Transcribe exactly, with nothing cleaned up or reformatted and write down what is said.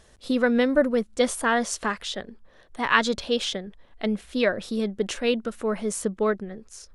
He remembered with dissatisfaction the agitation and fear he had betrayed before his subordinates.